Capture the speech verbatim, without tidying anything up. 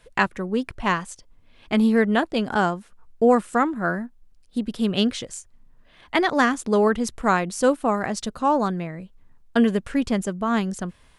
after week passed, and he heard nothing of or from her, he became anxious, and at last lowered his pride so far as to call on Mary, under the pretense of buying some.